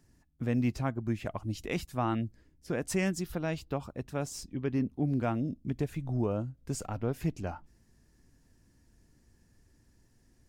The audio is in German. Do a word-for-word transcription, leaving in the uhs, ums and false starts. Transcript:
Wenn die Tagebücher auch nicht echt waren, so erzählen sie vielleicht doch etwas über den Umgang mit der Figur des Adolf Hitler.